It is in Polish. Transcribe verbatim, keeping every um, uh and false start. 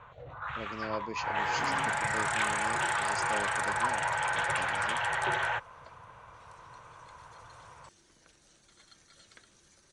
Pragnęłabyś, aby wszystko tutaj wymienione pozostało podobnie?